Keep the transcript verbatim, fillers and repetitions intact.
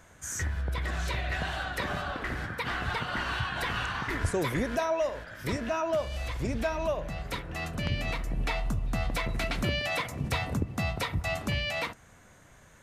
Sou vida louca, vida louca, vida louca.